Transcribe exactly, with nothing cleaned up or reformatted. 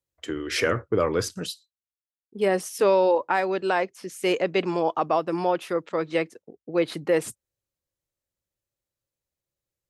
to share with our listeners? Yes, so I would like to say a bit more about the Mortuary project, which this